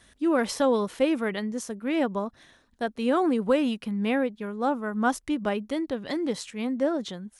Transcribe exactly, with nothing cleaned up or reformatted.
You are so ill-favored and disagreeable that the only way you can merit your lover must be by dint of industry and diligence.